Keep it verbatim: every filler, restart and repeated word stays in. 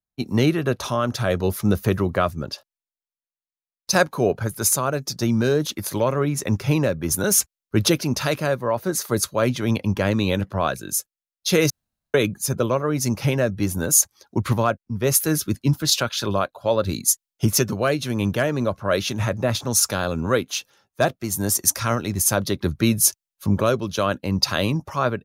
it needed a timetable from the federal government. Tabcorp has decided to demerge its lotteries and Keno business, rejecting takeover offers for its wagering and gaming enterprises. Chair Gregg said the lotteries and Keno business would provide investors with infrastructure-like qualities. He said the wagering and gaming operation had national scale and reach. That business is currently the subject of bids from global giant Entain, private